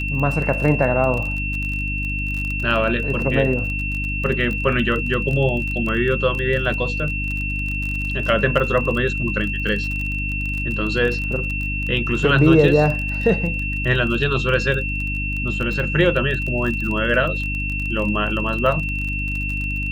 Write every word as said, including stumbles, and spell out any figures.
más cerca a treinta grados. Ah, vale, el porque, promedio. Porque, bueno, yo, yo como, como he vivido toda mi vida en la costa, acá la temperatura promedio es como treinta y tres. Entonces, pero, e incluso en las noches, en las noches no suele ser, no suele ser frío también, es como veintinueve grados, lo más, lo más bajo.